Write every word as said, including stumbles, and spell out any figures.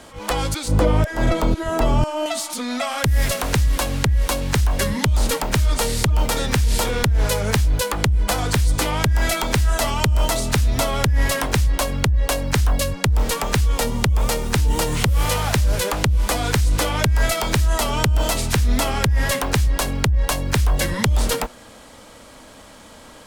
I just died in your arms tonight. It must have been something you said. I just died in your arms tonight. I just died in your arms tonight. It must have